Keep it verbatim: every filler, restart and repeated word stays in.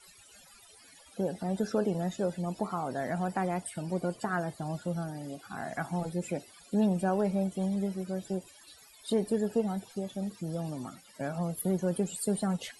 对，反正就说里面是有什么不好的，然后大家全部都炸了小红书上的女孩，然后就是因为你知道卫生巾就是说是是就是非常贴身体用的嘛，然后所以说就是就像